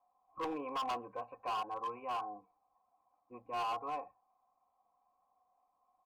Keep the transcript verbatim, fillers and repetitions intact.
พรุ่งนี้มามันหยุดราชการนะรู้หรือยังหยุดยาวด้วย